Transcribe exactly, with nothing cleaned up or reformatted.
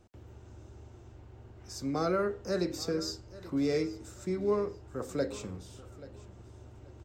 Smaller ellipses create fewer reflections.